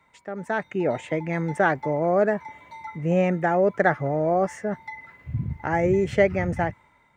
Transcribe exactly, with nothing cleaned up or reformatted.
Estamos aqui, ó, chegamos agora, viemos da outra roça, aí chegamos aqui.